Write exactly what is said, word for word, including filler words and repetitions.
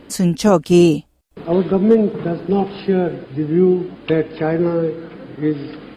순척이 Our government does not share the view that China is